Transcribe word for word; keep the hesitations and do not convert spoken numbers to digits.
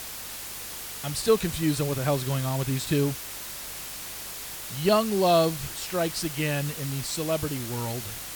I'm still confused on what the hell's going on with these two. Young love strikes again in the celebrity world.